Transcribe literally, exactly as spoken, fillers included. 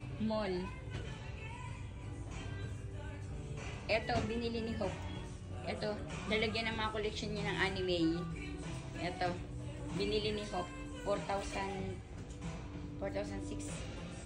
Mall. Ito, binili ni Hope. Ito, lalagyan ng mga collection niya ng anime. Ito, binili ni Hope. four thousand six